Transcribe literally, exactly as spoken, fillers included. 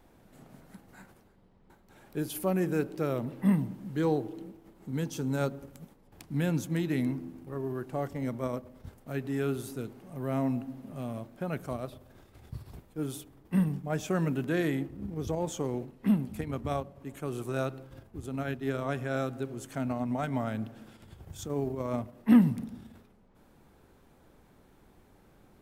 It's funny that um, Bill mentioned that men's meeting where we were talking about ideas that around uh, Pentecost, because my sermon today was also came about because of that. It was an idea I had that was kind of on my mind. So uh,